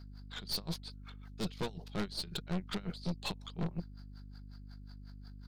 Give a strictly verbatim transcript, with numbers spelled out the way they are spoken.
Microsoft, the troll posted and grabbed some popcorn.